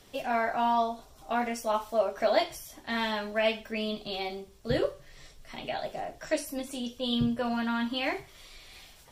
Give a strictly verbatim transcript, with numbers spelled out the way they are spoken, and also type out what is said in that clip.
They are all Artist Loft Flow acrylics, um, red, green, and blue. Kind of got like a Christmassy theme going on here.